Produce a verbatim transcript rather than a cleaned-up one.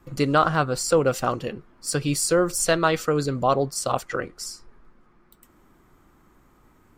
did not have a soda fountain, so he served semi-frozen bottled soft drinks.